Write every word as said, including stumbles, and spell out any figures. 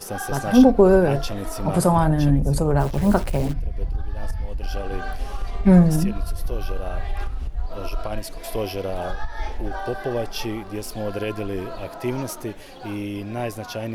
맞아, 행복을 구성하는 요소라고 생각해. 음. županijskog stožera u Popovači gdje smo odredili aktivnosti i najznačajnije